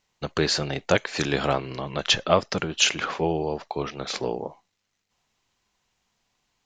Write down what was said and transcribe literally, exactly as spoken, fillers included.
написаний так філігранно, наче автор відшліфовував кожне слово.